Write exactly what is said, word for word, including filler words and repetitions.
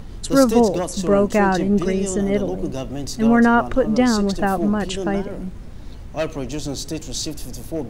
Revolts broke out in Greece and Italy, and were not put down without much fighting. Oil-producing states received fifty-four